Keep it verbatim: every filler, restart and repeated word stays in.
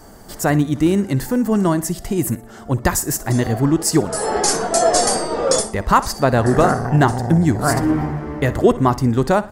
Seine Ideen in fünfundneunzig Thesen und das ist eine Revolution. Der Papst war darüber not amused. Er droht Martin Luther,